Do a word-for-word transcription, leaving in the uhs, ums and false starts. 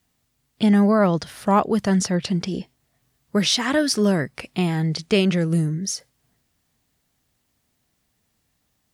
In a world fraught with uncertainty, where shadows lurk and danger looms,